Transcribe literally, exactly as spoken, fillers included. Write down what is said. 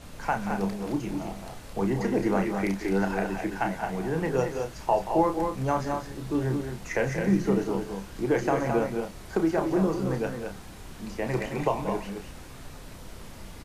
看那个湖景啊，我觉得这个地方也可以值得孩子去看一看。我觉得那个草坡，你要是都是全是绿色的时候，有点像那个，特别像 Windows 那个以前那个屏保那个屏。